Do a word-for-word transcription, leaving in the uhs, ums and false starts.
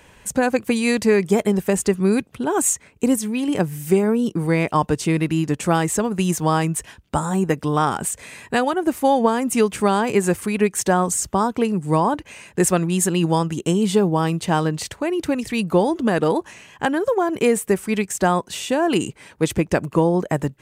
It's perfect for you to get in the festive mood. Plus, it is really a very rare opportunity to try some of these wines by the glass. Now, one of the four wines you'll try is a Friedrich-style sparkling rod. This one recently won the Asia Wine Challenge twenty twenty-three gold medal. Another one is the Friedrich-style Shirley, which picked up gold at the